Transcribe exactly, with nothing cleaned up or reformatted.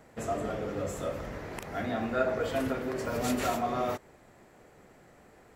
साजरा करत असतात आणि आमदार प्रशांत ठाकूर साहेबांचा आम्हाला